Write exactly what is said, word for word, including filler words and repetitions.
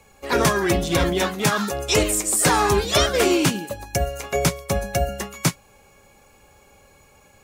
An orange, yum yum yum, it's so yummy!